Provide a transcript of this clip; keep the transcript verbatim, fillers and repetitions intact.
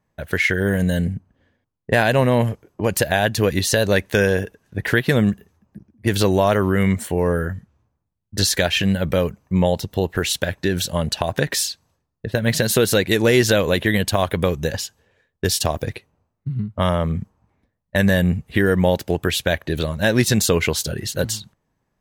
for sure. And then, yeah, I don't know what to add to what you said. Like the, the curriculum gives a lot of room for discussion about multiple perspectives on topics, if that makes sense. So it's like, it lays out like, you're going to talk about this, this topic. Mm-hmm. Um, and then here are multiple perspectives on, at least in social studies. That's, mm-hmm.